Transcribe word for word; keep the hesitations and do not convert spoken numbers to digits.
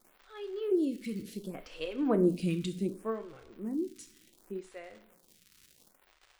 I knew you couldn't forget him when you came to think for a moment, he said.